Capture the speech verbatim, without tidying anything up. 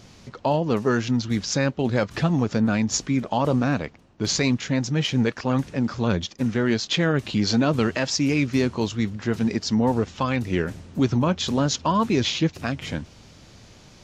All the versions we've sampled have come with a nine-speed automatic, the same transmission that clunked and kludged in various Cherokees and other F C A vehicles we've driven. It's more refined here, with much less obvious shift action.